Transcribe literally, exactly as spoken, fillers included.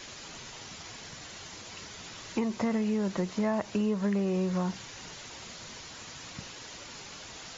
Интервью Дудя и Ивлеева.